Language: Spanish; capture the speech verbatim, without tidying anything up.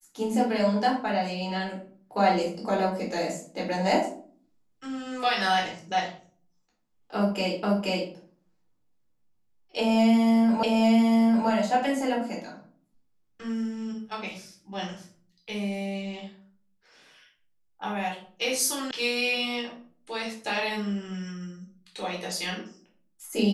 Quince preguntas para adivinar cuál es, cuál objeto es. ¿Te prendés? Mm, bueno, dale, dale. Ok, ok. Eh, eh, bueno, ya pensé el objeto. Mm, ok, bueno. Eh, a ver, ¿es un que puede estar en tu habitación? Sí,